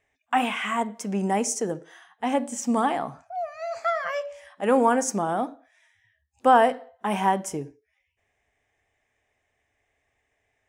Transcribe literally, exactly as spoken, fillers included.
I had to be nice to them. I had to smile. Hi. I don't want to smile, but I had to.